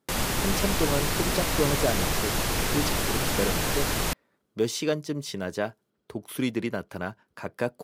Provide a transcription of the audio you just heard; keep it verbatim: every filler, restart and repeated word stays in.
한참 동안 꼼짝도 하지 않은 채 그 장소를 기다렸는데 몇 시간쯤 지나자 독수리들이 나타나 각각